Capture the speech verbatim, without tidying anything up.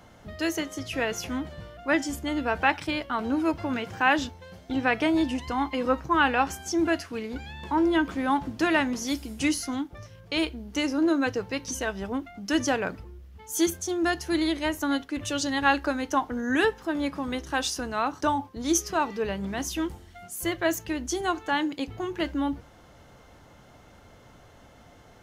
de cette situation, Walt Disney ne va pas créer un nouveau court-métrage, il va gagner du temps et reprend alors Steamboat Willie en y incluant de la musique, du son et des onomatopées qui serviront de dialogue. Si Steamboat Willie reste dans notre culture générale comme étant le premier court-métrage sonore dans l'histoire de l'animation, c'est parce que Dinner Time est complètement